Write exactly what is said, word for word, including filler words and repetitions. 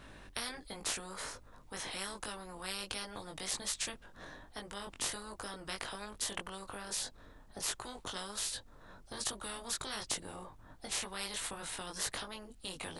And, in truth, with Hale going away again on a business trip, and Bob too gone back home to the bluegrass, and school closed, the little girl was glad to go, and she waited for her father's coming eagerly.